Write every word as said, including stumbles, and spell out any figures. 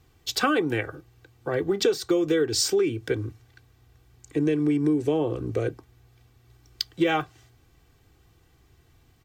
time there, right? We just go there to sleep and and then we move on. But yeah,